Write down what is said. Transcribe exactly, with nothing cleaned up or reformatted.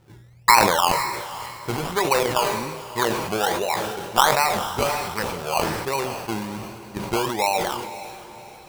I know how. So this is a way to help you drink more water. It's not about just drinking water. You're filling food. You're building all that.